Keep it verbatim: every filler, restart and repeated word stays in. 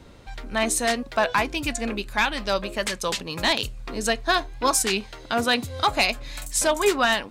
And I said, but I think it's going to be crowded though because it's opening night. He's like, huh, we'll see. I was like, okay. So we went.